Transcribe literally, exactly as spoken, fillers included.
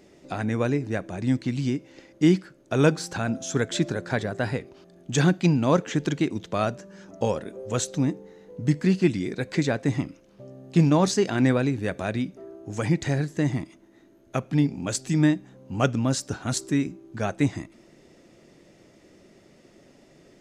आने वाले व्यापारियों के लिए एक अलग स्थान सुरक्षित रखा जाता है, जहां किन्नौर क्षेत्र के उत्पाद और वस्तुएं बिक्री के लिए रखे जाते हैं। किन्नौर से आने वाले व्यापारी वहीं ठहरते हैं, अपनी मस्ती में मदमस्त हंसते गाते हैं।